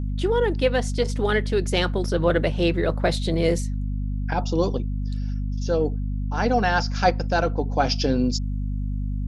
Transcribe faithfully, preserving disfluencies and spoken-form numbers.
Do you want to give us just one or two examples of what a behavioral question is? Absolutely. So I don't ask hypothetical questions